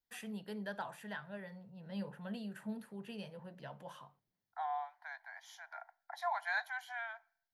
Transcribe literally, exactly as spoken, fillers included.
使你跟你的导师两个人你们有什么利益冲突，这一点就会比较不好。嗯，对对，是的，而且我觉得就是